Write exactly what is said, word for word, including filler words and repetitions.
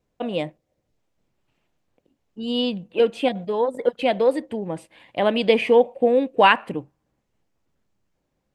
A minha. E eu tinha doze, eu tinha doze turmas. Ela me deixou com quatro.